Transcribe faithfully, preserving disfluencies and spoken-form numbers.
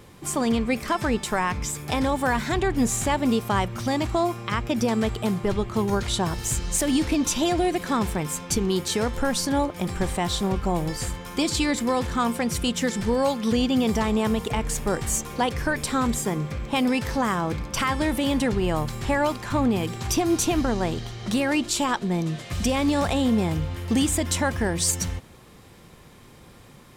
counseling and recovery tracks, and over one hundred seventy-five clinical, academic, and biblical workshops, so you can tailor the conference to meet your personal and professional goals. This year's World Conference features world-leading and dynamic experts like Kurt Thompson, Henry Cloud, Tyler Vanderweel, Harold Koenig, Tim Timberlake, Gary Chapman, Daniel Amen, Lisa Turkhurst,